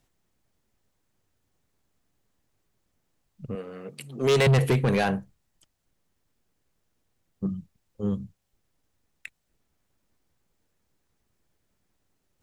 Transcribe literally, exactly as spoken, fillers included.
อืมมีใน Netflix เหมือนกันอืมอืม